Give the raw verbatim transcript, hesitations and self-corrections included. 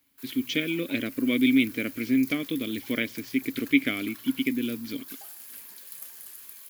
Quest'uccello era probabilmente rappresentato dalle foreste secche tropicali tipiche della zona.